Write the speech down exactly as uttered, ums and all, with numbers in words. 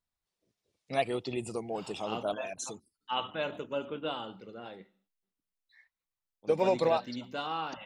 Non è che ho utilizzato molto i Ha falli aper- traversi. ha- ha aperto qualcos'altro, dai. Un Dopo po' avevo di provato. creatività